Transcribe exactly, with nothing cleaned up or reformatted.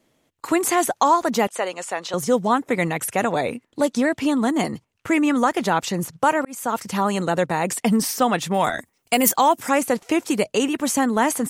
Quince has all the jet-setting essentials you'll want for your next getaway, like European linen, premium luggage options, buttery soft Italian leather bags, and so much more. And is all priced at fifty to eighty percent less than